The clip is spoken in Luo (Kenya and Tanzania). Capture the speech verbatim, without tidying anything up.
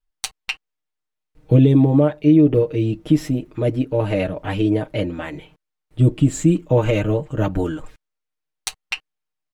Olemo ma iyudo ei Kisii ma ji ohero ahinya en mane? Jo Kisii ohero rabolo.